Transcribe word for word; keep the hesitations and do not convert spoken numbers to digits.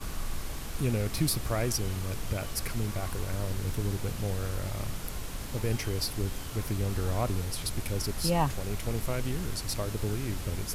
you know, too surprising that that's coming back around with a little bit more uh, of interest with, with the younger audience, just because it's yeah. twenty, twenty-five years. It's hard to believe, but it's